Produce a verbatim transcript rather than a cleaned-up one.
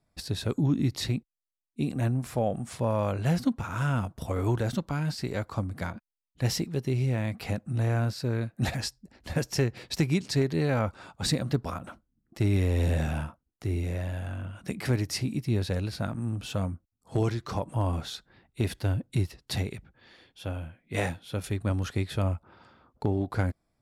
kaste sig ud i ting, en eller anden form for, lad os nu bare prøve, lad os nu bare se at komme i gang. Lad os se, hvad det her kan. Lad os, lad os, lad os tage, stikke ild til det og, og se, om det brænder. Det er, det er den kvalitet i os alle sammen, som hurtigt kommer os efter et tab. Så ja, så fik man måske ikke så gode karakterer